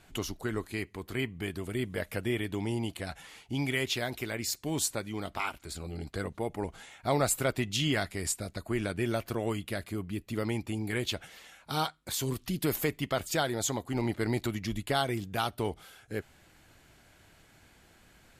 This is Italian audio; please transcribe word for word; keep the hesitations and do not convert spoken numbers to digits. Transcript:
su quello che potrebbe, dovrebbe accadere domenica in Grecia, anche la risposta di una parte, se non di un intero popolo, a una strategia che è stata quella della Troika, che obiettivamente in Grecia ha sortito effetti parziali, ma insomma qui non mi permetto di giudicare il dato eh,